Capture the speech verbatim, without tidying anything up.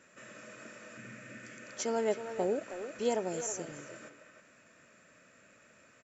человек паук первая серия